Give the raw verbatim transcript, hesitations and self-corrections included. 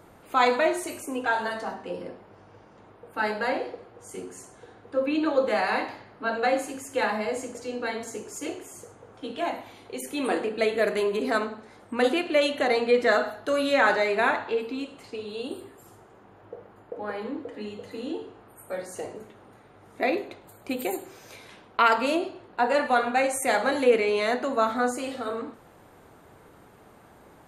Five by six निकालना चाहते हैं, फाइव बाई सिक्स, तो we know that one by six क्या है, सिक्सटीन पॉइंट सिक्स सिक्स, ठीक है। इसकी मल्टीप्लाई कर देंगे हम, मल्टीप्लाई करेंगे जब तो ये आ जाएगा eighty three point three three percent, right, ठीक है। आगे अगर वन बाई सेवन ले रहे हैं तो वहां से हम